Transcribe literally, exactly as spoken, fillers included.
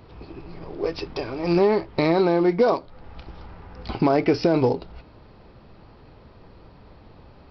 Wedge it down in there, and there we go. Mic assembled.